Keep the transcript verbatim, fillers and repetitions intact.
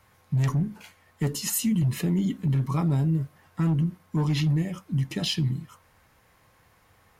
Nehru est issu d'une famille de brahmanes hindous originaires du Cachemire.